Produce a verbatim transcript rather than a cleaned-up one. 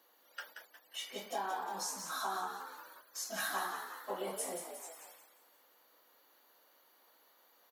שקטה או שמחה, שמחה פולצת.